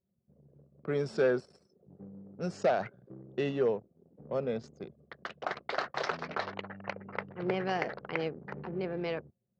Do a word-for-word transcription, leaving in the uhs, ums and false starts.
Princess Nsa Eyo Honesty. I've never, I never, I've never met a